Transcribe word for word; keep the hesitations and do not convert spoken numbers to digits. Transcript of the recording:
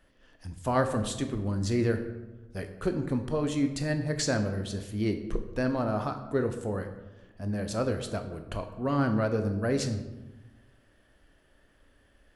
And far from stupid ones either, that couldn't compose you ten hexameters if ye put them on a hot griddle for it, and there's others that would talk rhyme rather than racing.